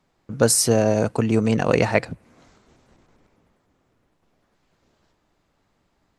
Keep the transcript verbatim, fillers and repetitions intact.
بس آه، كل يومين او اي حاجة.